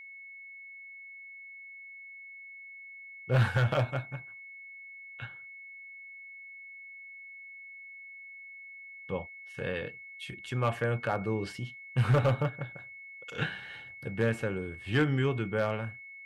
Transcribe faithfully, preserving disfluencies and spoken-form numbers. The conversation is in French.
Bon, c'est, tu, tu m'as fait un cadeau aussi. Eh bien, c'est le vieux mur de Berlin.